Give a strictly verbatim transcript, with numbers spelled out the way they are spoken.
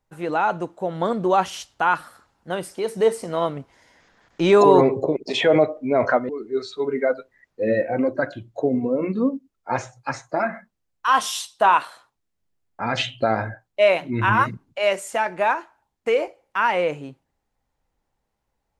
lá do Comando Ashtar. Não esqueço desse nome. E o... Com, com, deixa eu anotar. Não, calma aí. Eu sou obrigado é, a anotar aqui. Comando Ashtar? Ashtar. Ashtar. É, uhum. A S H T A R.